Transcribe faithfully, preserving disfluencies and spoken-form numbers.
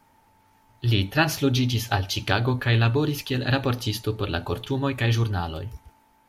Li transloĝiĝis al Ĉikago kaj laboris kiel raportisto por la kortumoj kaj ĵurnaloj.